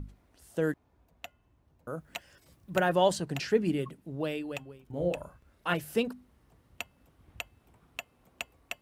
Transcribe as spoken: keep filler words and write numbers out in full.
thirty, but I've also contributed way, way, way more. I think